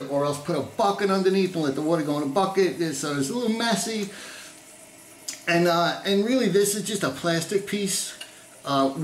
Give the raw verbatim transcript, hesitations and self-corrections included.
or else put a bucket underneath and let the water go in a bucket, so it's a little messy. And, uh, and really this is just a plastic piece uh,